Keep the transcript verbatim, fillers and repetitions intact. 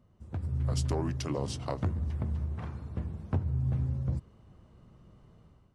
as storytellers have it.